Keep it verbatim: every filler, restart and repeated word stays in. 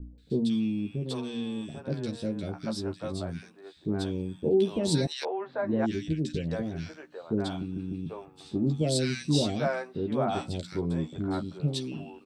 좀 저는 아까 잠깐 말씀드렸지만 좀 서울산이야 이야기를 들을 때마다 좀 부산시와 이런 데 가끔 그